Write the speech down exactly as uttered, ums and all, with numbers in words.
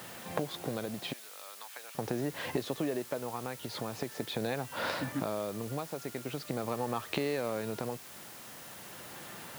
pour ce qu'on a l'habitude dans Final Fantasy, et surtout il y a des panoramas qui sont assez exceptionnels. Mm-hmm. euh, donc moi ça c'est quelque chose qui m'a vraiment marqué, euh, et notamment